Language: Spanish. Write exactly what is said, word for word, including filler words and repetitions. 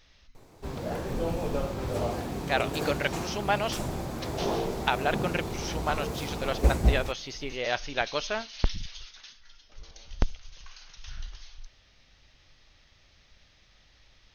Claro, y con recursos humanos, hablar con recursos humanos, si eso te lo has planteado, si sigue así la cosa.